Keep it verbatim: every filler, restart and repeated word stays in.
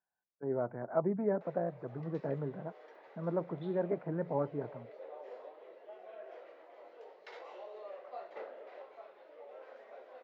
सही बात है यार, अभी भी यार पता है जब भी मुझे टाइम मिलता है ना, मैं मतलब कुछ भी करके खेलने पहुंच ही जाता हूँ।